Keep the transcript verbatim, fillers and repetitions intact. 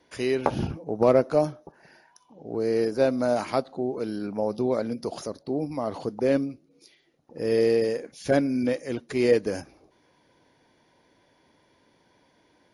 خير وبركة. وزي ما حدكم الموضوع اللي انتوا اخترتوه مع الخدام فن القيادة.